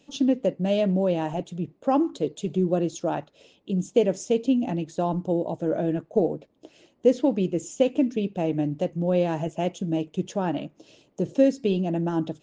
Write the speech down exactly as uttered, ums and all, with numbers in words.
unfortunate that Maya Moya had to be prompted to do what is right instead of setting an example of her own accord. This will be the second repayment that Moya has had to make to Tshwane, the first being an amount of